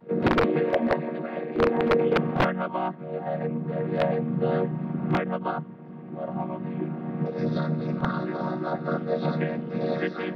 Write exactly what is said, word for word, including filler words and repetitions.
Merhaba. Merhaba.